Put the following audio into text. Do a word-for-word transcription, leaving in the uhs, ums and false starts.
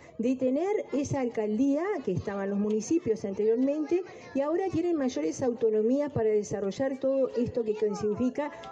de tener esa alcaldía que estaban los municipios anteriormente y ahora tienen mayores autonomías para desarrollar todo esto que significa